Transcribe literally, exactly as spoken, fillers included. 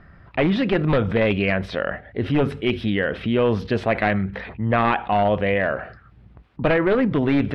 I usually give them a vague answer. It feels icky, or it feels just like I'm not all there. But I really believe